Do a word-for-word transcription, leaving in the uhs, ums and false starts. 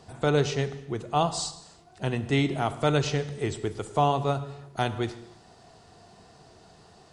fellowship with us, and indeed our fellowship is with the Father and with